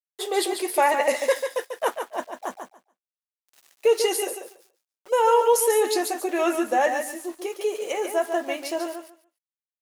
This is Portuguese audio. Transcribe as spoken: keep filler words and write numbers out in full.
mesmo que faz, né? Que eu tinha essa... Não, não sei, eu tinha essa curiosidade, assim, do que, que exatamente era